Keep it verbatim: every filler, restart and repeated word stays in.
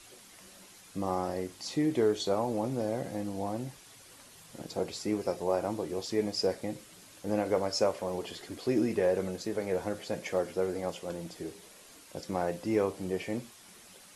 my two Duracell, one there and one, it's hard to see without the light on, but you'll see it in a second. And then I've got my cell phone, which is completely dead. I'm going to see if I can get one hundred percent charge with everything else running too. That's my ideal condition.